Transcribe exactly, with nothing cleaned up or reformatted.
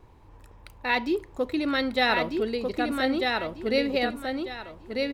adi ko Kilimanjaro to leydi Tanzanie rewi hen Tanzanie rewi